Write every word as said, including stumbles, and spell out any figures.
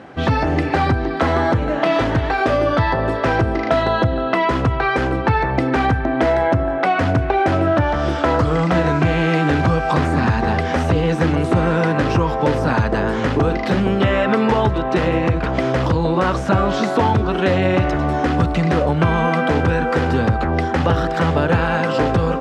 Салшы соңғы рет өткенді ұмыту бір күдік, бақытқа барар жол